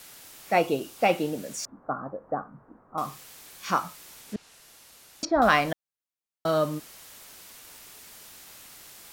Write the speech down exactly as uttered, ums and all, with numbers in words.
带给带给你们启发的这样子啊。好，接下来呢，嗯。